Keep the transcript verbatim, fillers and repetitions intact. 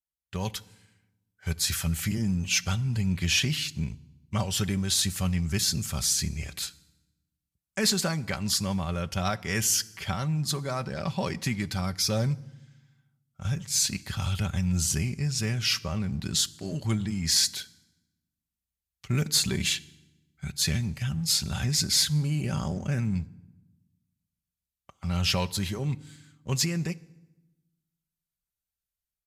Dort hört sie von vielen spannenden Geschichten. Außerdem ist sie von dem Wissen fasziniert. Es ist ein ganz normaler Tag, es kann sogar der heutige Tag sein, als sie gerade ein sehr, sehr spannendes Buch liest. Plötzlich hört sie ein ganz leises Miauen. Anna schaut sich um und sie entdeckt